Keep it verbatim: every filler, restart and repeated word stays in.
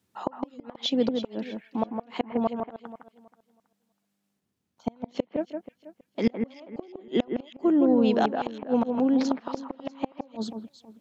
حبي للمحشي بيتغير، مرة بحبه مرة لأ. فاهم الفكرة؟ لو كان كله يبقى بحبه ومعمول صح صح مظبوط.